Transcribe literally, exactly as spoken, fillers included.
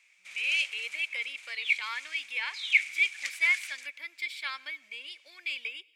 में एह्दे करी परेशान होई गेआ जे कुसै संगठन च शामल नेईं होने लेई